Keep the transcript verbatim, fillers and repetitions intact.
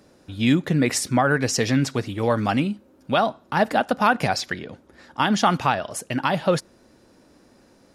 You can make smarter decisions with your money? Well, I've got the podcast for you. I'm Sean Pyles, and I host